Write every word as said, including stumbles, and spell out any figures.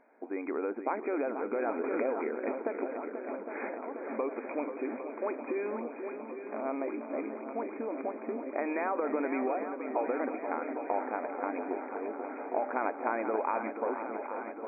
Well, then get rid of those. If I go down, go down the scale here, expect both the point two, point two, uh, maybe, maybe point two and point two, and now they're going to be what? Oh, they're going to be tiny, all kind of tiny little, all kind of tiny little ibuprofen.